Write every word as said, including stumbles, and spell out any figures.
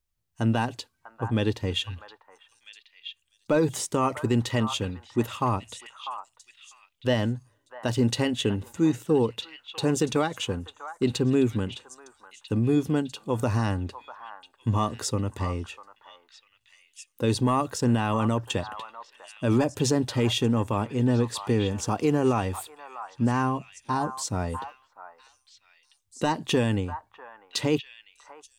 and that of meditation. Both start with intention, with heart. Then, that intention, through thought, turns into action, into movement. The movement of the hand, marks on a page. Those marks are now an object, a representation of our inner experience, our inner life, now outside. That journey, take